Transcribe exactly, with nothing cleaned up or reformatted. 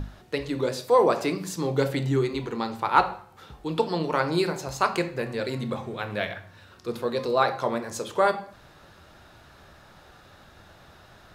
Thank you guys for watching. Semoga video ini bermanfaat untuk mengurangi rasa sakit dan nyeri di bahu Anda ya. Don't forget to like, comment, and subscribe.